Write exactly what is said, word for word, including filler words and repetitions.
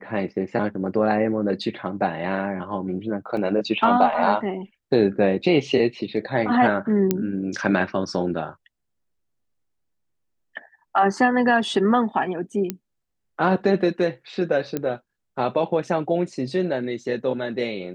看一些像什么哆啦 A 梦的剧场版呀，然后名侦探柯南的剧场版哦，呀，对，对对对，这些其实看一我还看，嗯嗯，还蛮放松的。呃，像那个《寻梦环游记》，啊，对对对，是的，是的，啊，包括像宫崎骏的那些动漫电影，